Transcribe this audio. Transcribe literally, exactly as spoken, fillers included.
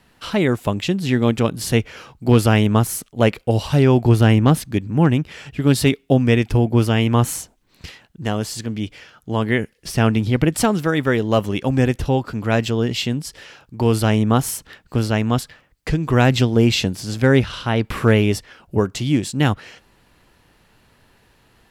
higher functions, you're going to want to say gozaimasu, like ohayo gozaimasu, good morning. You're going to say omedetou gozaimasu. Now this is going to be longer sounding here, but it sounds very, very lovely. Omedetou, congratulations. Gozaimasu, gozaimasu, congratulations. This is a very high praise word to use. Now,